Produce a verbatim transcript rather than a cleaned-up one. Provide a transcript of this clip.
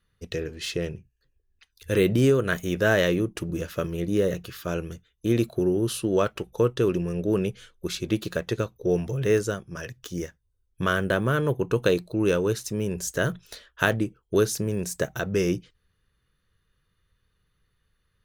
ni televisheni, redio na idhaa ya YouTube ya familia ya kifalme, ili kuruhusu watu kote ulimwenguni kushiriki katika kuomboleza malkia. Maandamano kutoka ikulu ya Westminster hadi Westminster Abbey